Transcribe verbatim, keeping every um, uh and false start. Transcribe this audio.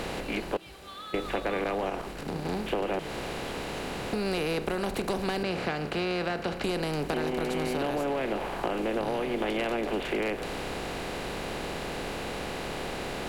y sacar el agua uh-huh. sobrante. Eh, ¿Pronósticos manejan? ¿Qué datos tienen para las próximas horas? No muy bueno, al menos hoy y mañana inclusive